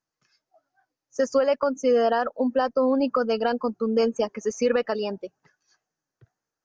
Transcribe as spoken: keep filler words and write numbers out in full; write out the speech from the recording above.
Se suele considerar un plato único de gran contundencia que se sirve caliente.